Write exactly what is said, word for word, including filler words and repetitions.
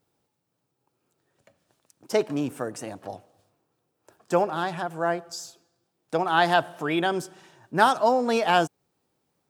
Take me, for example. Don't I have rights? Don't I have freedoms? Not only as